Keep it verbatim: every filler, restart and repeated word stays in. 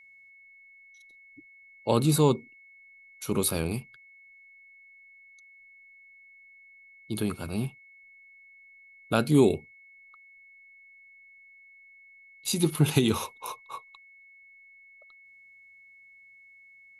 어디서 주로 사용해? 이동이 가능해? 라디오, 씨디 플레이어.